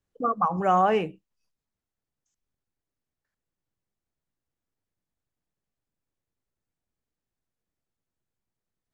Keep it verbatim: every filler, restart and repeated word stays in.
Mơ mộng rồi.